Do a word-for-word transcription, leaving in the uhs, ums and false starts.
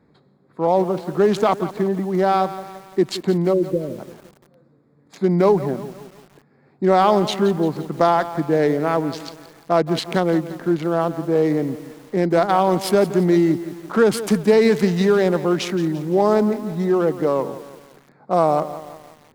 For all of us, the greatest opportunity we have, it's to know God. It's to know Him. You know, Alan Struble is at the back today, and I was uh, just kind of cruising around today, and, and uh, Alan said to me, Chris, today is a year anniversary. One year ago, uh,